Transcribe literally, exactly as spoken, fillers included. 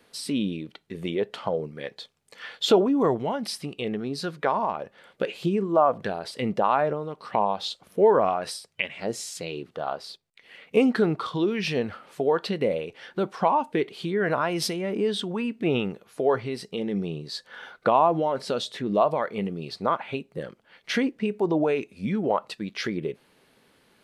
received the atonement. So we were once the enemies of God, but he loved us and died on the cross for us and has saved us. In conclusion for today, the prophet here in Isaiah is weeping for his enemies. God wants us to love our enemies, not hate them. Treat people the way you want to be treated.